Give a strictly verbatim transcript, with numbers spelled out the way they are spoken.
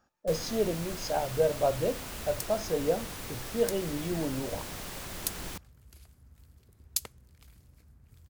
Asirem mi tesɛa Barbadette aṭas aya d tiɣi n yiwen n uxxam.